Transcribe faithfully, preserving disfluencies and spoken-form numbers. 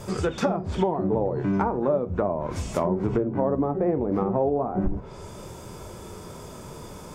The tough, smart lawyer. I love dogs. Dogs have been part of my family my whole life.